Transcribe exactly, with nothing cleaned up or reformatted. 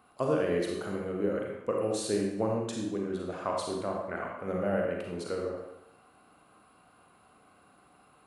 Other aides were coming or going, but all save one or two windows of the house were dark now, and the merrymaking was over.